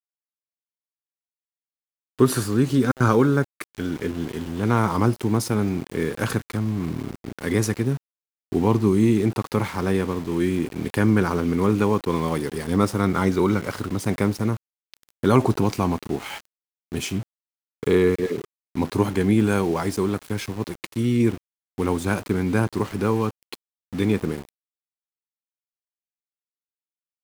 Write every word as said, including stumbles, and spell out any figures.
بُص يا صديقي، أنا هاقول لك ال ال اللي أنا عملته مثلًا آآ آخر كام أجازة كده، وبرضه إيه، أنت اقترح عليّا برضه إيه، نكمّل على المنوال دوّة والّا نغيّر. يعني مثلًا عايز أقول لك آخر مثلًا كام سَنة، الأول كنت باطلع مطروح ماشي، آآ مطروح جميلة وعايز أقول لك فيها شواطئ كتير، ولو زهقت من ده تروح دوّة، الدنيا تمام.